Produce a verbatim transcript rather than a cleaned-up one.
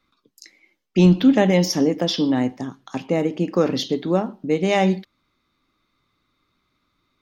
Pinturaren zaletasuna eta artearekiko errespetua bere aitona izan zen.